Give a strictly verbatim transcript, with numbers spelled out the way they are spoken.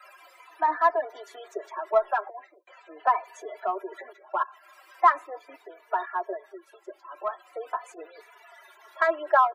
曼哈顿地区检察官办公室腐败且高度政治化，大肆批评曼哈顿地区检察官非法泄密。他预告